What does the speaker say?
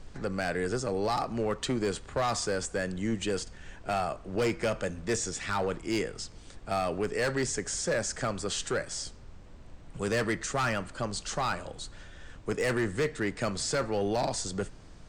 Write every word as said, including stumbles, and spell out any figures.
the matter is there's a lot more to this process than you just uh, wake up and this is how it is. Uh, with every success comes a stress. With every triumph comes trials. With every victory comes several losses before